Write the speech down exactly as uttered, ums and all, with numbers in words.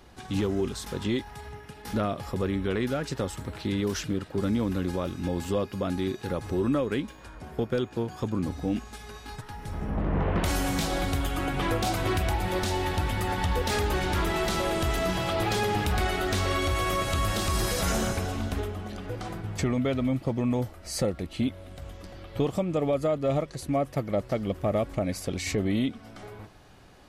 یولس بجې دا خبري غړې دا چې تاسو پکې یو شمیر کورنۍ او نړیوال موضوعات باندې راپورونه اورئ خو په په خبرونو کوم چړومبه د مهم خبرونو سرټکی تورخم دروازه د هر قسمه تګ را تګ لپاره پرانستل شوی